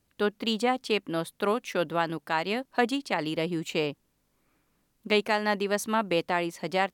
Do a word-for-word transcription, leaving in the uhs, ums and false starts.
તો ત્રીજા ચેપનો સ્ત્રોત શોધવાનું કાર્ય હજી ચાલી રહ્યું છે. ગઈકાલના દિવસમાં બેતાળીસ હજાર